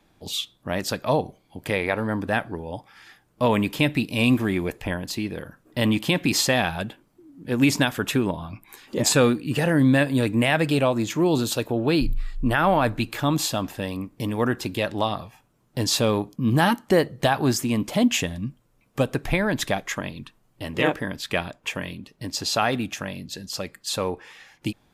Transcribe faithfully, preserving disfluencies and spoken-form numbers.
right? It's like, oh, okay, I got to remember that rule. Oh, and you can't be angry with parents either. And you can't be sad, at least not for too long. Yeah. And so you got to remember, you know, like navigate all these rules. It's like, well, wait, now I've become something in order to get love. And so not that that was the intention, but the parents got trained and their yep. parents got trained and society trains. And it's like, so the